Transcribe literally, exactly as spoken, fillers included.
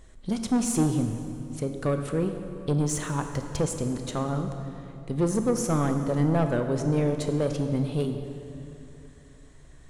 "Let me see him," said Godfrey, in his heart detesting the child, the visible sign that another was nearer to Letty than he.